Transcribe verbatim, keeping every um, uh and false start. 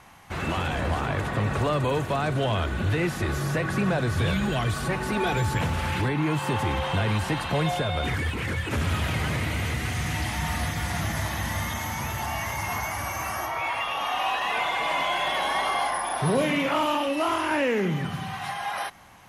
Live, live from Club oh five one, this is Sexy Medicine. You are Sexy Medicine. Radio City, ninety-six point seven. We are live!